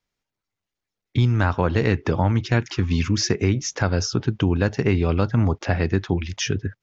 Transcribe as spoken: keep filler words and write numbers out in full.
این مقاله ادعا می‌کرد که ویروس ایدز توسط دولت ایالات متحده تولید شده